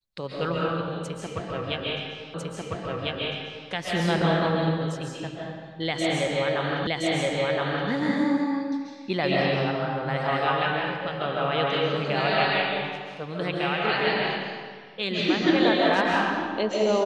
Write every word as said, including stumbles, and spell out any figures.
Todos los mototaxistas, porque había, porque había casi una ronda de mototaxistas, le aceleró a la mano, le aceleró a la mano, y la vieja iba agarrando, la dejaba hablar. Cuando hablaba yo, todo el mundo se quedaba callado, todo el mundo se quedaba callado. El man que la trajo, eso